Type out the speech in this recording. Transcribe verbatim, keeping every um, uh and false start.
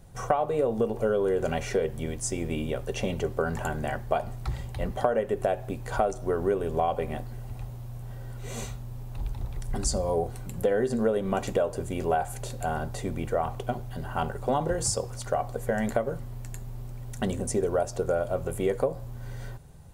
probably a little earlier than I should. You would see the, you know, the change of burn time there, but in part I did that because we're really lobbing it. And so there isn't really much delta V left uh, to be dropped. Oh, and one hundred kilometers, so let's drop the fairing cover. And you can see the rest of the, of the vehicle.